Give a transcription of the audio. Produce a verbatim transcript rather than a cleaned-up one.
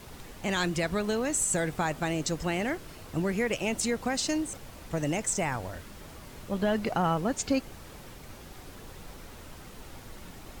And I'm Deborah Lewis, Certified Financial Planner, and we're here to answer your questions for the next hour. Well, Doug, uh, let's take